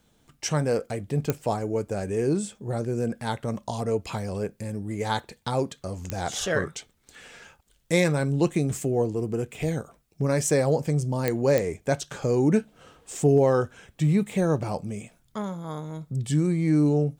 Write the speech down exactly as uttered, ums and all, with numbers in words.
trying to identify what that is rather than act on autopilot and react out of that sure. hurt. And I'm looking for a little bit of care. When I say I want things my way, that's code for, do you care about me? Uh-huh. Do you